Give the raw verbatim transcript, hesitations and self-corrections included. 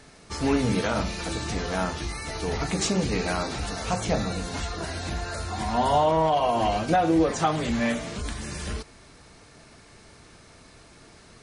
부모님이랑 가족들이랑 또 학교 친구들이랑 좀 파티 한번 해보고 싶어요. 어, 那如果昌明呢？